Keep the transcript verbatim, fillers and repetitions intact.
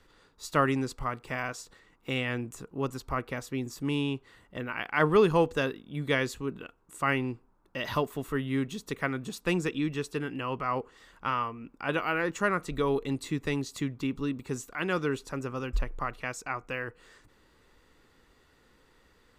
starting this podcast and what this podcast means to me. And I, I really hope that you guys would find it helpful for you, just to kind of just things that you just didn't know about. Um, I, I try not to go into things too deeply because I know there's tons of other tech podcasts out there.